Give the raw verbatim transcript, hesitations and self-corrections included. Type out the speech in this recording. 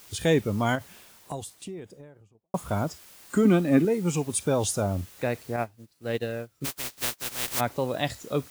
schepen. Maar als Tjeerd ergens op afgaat, kunnen er levens op het spel staan. Kijk, ja, in het verleden genoeg meegemaakt dat we echt ook